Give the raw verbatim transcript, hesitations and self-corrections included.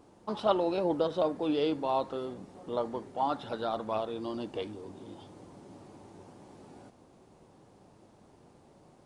पाँच साल हो गए हुड्डा साहब को यही बात लगभग पांच हजार बार इन्होंने कही होगी।